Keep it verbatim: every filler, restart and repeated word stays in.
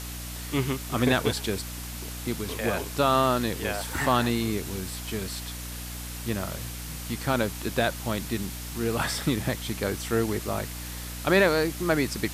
Mm-hmm. I mean, that was just, it was yeah. well done, it yeah. was funny, it was just, you know, you kind of, at that point, didn't realise you'd actually go through with, like, I mean, it, maybe it's a bit